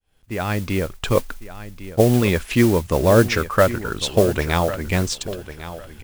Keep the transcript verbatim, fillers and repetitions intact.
The idea took only a few of the larger creditors holding out against it.